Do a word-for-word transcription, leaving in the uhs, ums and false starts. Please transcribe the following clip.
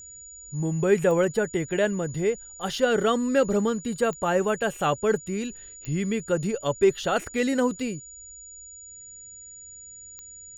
मुंबईजवळच्या टेकड्यांमध्ये अशा रम्य भ्रमंतीच्या पायवाटा सापडतील ही मी कधी अपेक्षाच केली नव्हती.